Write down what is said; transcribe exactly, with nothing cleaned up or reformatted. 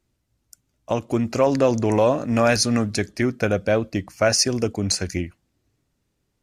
El control del dolor no és un objectiu terapèutic fàcil d'aconseguir.